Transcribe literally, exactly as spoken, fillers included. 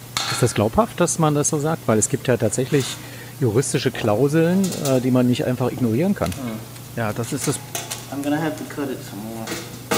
Ist das glaubhaft, dass man das so sagt? Weil es gibt ja tatsächlich juristische Klauseln, die man nicht einfach ignorieren kann. Ja, das ist das. I'm gonna have to cut it some more.